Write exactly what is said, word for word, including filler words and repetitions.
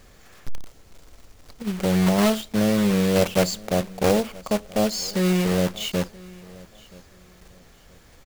Бумажный мир. Распаковка посылочек.